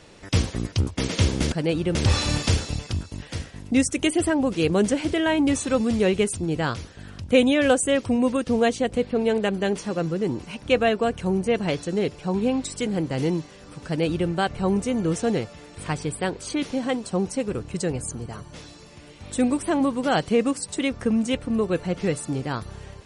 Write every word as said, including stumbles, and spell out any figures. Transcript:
북한의 이름. 뉴스 듣기 세상 보기 먼저 헤드라인 뉴스로 문 열겠습니다. 데니얼 러셀 국무부 동아시아 태평양 담당 차관보는 핵개발과 경제 발전을 병행 추진한다는 북한의 이른바 병진 노선을 사실상 실패한 정책으로 규정했습니다. 중국 상무부가 대북 수출입 금지 품목을 발표했습니다.